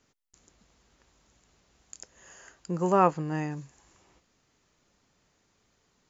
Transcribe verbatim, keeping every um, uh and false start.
главное